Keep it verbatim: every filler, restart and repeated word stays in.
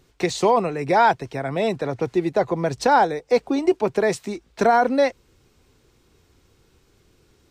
che sono legate chiaramente alla tua attività commerciale, e quindi potresti trarne